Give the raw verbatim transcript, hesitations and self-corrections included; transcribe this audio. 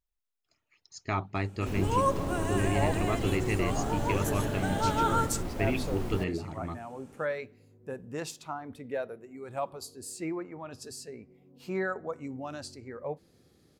Scappa e torna in Sicilia, dove viene trovato dai tedeschi che lo portano in prigione per il furto dell'arma. That this time together, that you would help us to see what you want us to see, hear what you want us to hear.